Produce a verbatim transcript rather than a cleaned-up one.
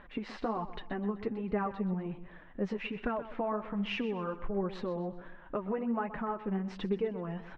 She stopped and looked at me doubtingly, as if she felt far from sure, poor soul, of winning my confidence to begin with.